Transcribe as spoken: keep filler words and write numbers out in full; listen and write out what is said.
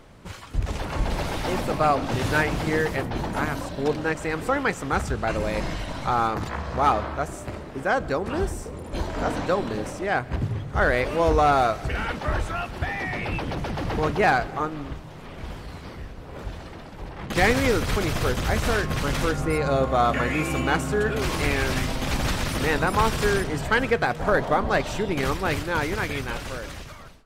It's about midnight here, and I have school the next day. I'm starting my semester, by the way. Um, wow, that's is that a dome miss? That's a dome miss. Yeah. All right. Well, uh, well, yeah. On January the twenty-first, I start my first day of uh, my new semester, and man, that monster is trying to get that perk, but I'm like shooting him. I'm like, nah, you're not getting that perk.